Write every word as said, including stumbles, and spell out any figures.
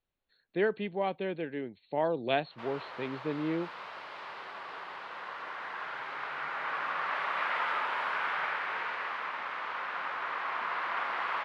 There are people out there that are doing far less worse things than you.